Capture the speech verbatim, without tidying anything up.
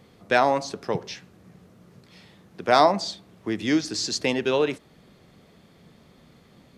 Balanced approach. The balance, we've used the sustainability